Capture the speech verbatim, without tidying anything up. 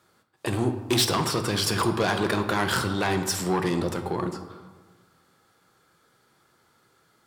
En hoe is dat, dat deze twee groepen eigenlijk aan elkaar gelijmd worden in dat akkoord?